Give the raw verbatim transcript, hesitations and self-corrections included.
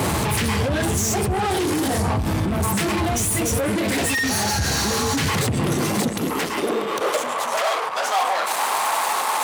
That's not hard.